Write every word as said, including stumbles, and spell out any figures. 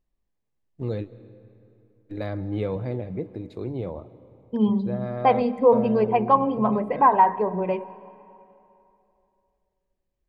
Người làm nhiều hay là biết từ chối nhiều ạ? Ừ. Thực ra Tại vì thường thì người thành công thì mọi người sẽ bảo là kiểu người đấy